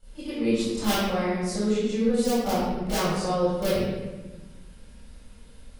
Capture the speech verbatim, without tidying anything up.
He could reach the top wire, and so she drew herself up and found solid footing.